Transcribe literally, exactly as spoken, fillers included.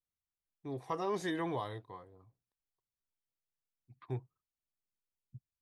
뭐 화장실 이런 거 아닐 거 아니야.